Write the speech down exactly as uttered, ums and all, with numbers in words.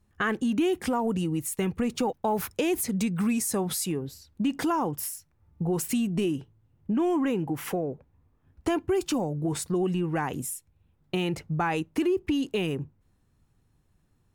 and e dey cloudy with temperature of eight degrees Celsius. The clouds go still dey, no rain go fall, temperature go slowly rise, and by three p m